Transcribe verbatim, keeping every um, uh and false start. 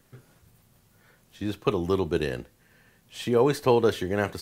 She just put a little bit in. She always told us you're going to have to